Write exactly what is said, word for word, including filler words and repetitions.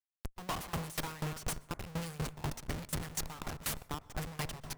a lot of families find it's really important in its part of, of my job